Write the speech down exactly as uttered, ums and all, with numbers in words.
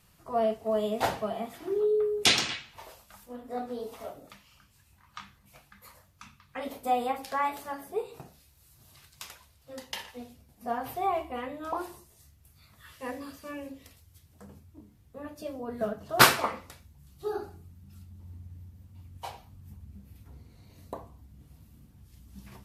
Кое, кое, кое. Вот забито. А где я ставлю сосы? Сосы, acá no, acá no son mochibulotos.